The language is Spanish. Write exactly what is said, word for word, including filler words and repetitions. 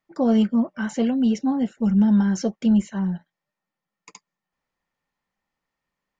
código hace lo mismo de forma más optimizada.